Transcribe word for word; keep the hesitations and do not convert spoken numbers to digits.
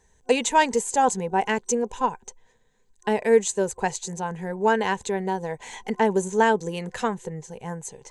Are you trying to startle me by acting a part? I urged those questions on her, one after another, and I was loudly and confidently answered.